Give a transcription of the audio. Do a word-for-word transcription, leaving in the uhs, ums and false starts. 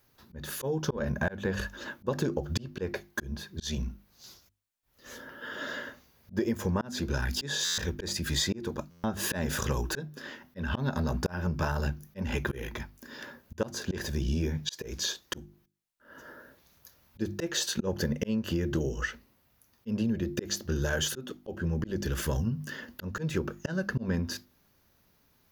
met foto en uitleg wat u op die plek kunt zien. De informatieblaadjes zijn geplastificeerd op A vijf grootte en hangen aan lantaarnpalen en hekwerken. Dat lichten we hier steeds toe. De tekst loopt in één keer door. Indien u de tekst beluistert op uw mobiele telefoon, dan kunt u op elk moment